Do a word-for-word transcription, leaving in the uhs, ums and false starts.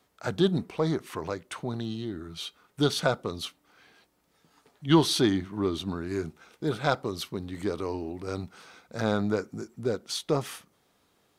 I didn't play it for like twenty years. This happens, you'll see, Rosemary, and it happens when you get old, and and that that stuff